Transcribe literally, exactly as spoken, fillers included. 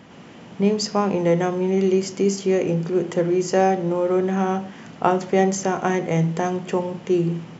names found in the nominees' list this year include Theresa Noronha Alfian Sa'At and Tan Chong Tee